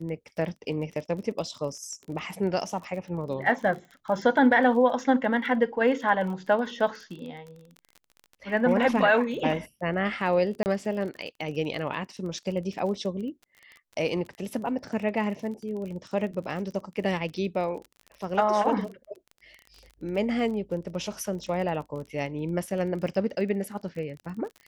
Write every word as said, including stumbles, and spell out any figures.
انك ترت... انك ترتبطي باشخاص، بحس ان ده اصعب حاجه في الموضوع. للأسف، خاصة بقى لو هو أصلا كمان حد كويس على المستوى الشخصي يعني، بجد أنا هو انا بحبه فاهمه، قوي. بس انا حاولت مثلا، يعني انا وقعت في المشكله دي في اول شغلي، آه، ان كنت لسه بقى متخرجه، عارفه انت، واللي متخرج بيبقى عنده طاقه كده عجيبه و... فغلطت شويه اه غلطات. منها اني كنت بشخصن شويه العلاقات، يعني مثلا برتبط قوي بالناس عاطفيا، فاهمه؟